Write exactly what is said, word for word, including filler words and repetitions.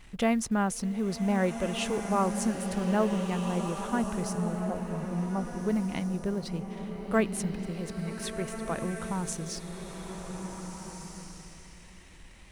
James Marsden, who was married but a short while since to a Melbourne young lady of high personal and multi-winning amiability, great sympathy has been expressed by all classes.